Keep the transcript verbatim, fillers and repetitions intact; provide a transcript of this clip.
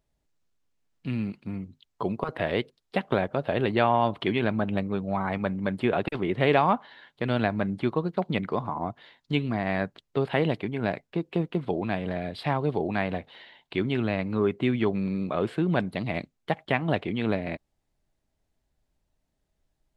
Ừ, ừ, cũng có thể, chắc là có thể là do kiểu như là mình là người ngoài, mình mình chưa ở cái vị thế đó, cho nên là mình chưa có cái góc nhìn của họ. Nhưng mà tôi thấy là kiểu như là cái cái cái vụ này là sau cái vụ này là kiểu như là người tiêu dùng ở xứ mình chẳng hạn chắc chắn là kiểu như là